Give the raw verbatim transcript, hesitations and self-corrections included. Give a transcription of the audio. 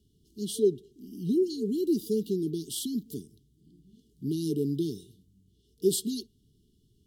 I said, you're already thinking about something night and day. It's not